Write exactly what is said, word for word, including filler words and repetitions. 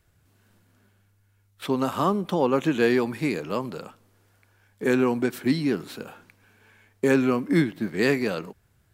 Så när han talar till dig om helande eller om befrielse eller om utvägar